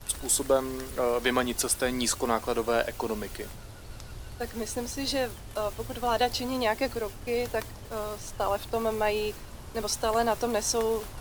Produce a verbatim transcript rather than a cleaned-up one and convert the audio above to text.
způsobem vymanit se z té nízkonákladové ekonomiky? Tak myslím si, že pokud vláda činí nějaké kroky, tak stále v tom mají, nebo stále na tom nesou